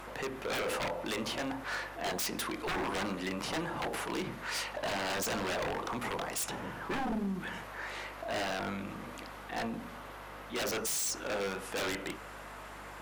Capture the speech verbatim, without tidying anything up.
pip uh, for Lintian, and since we all run Lintian, hopefully, uh, then we're all compromised. Um, and yeah, that's a very big